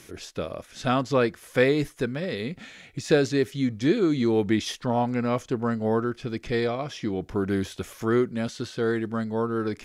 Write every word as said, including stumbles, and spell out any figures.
stuff. Sounds like faith to me. He says, if you do, you will be strong enough to bring order to the chaos. You will produce the fruit necessary to bring order to the